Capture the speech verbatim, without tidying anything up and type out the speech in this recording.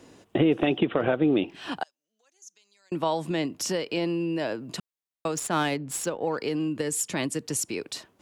Hey, thank you for having me. Uh, what has been your involvement uh, in uh, both sides or in this transit dispute?